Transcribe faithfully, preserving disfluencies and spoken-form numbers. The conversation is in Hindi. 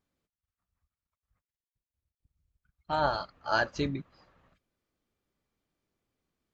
हाँ, आरसीबी।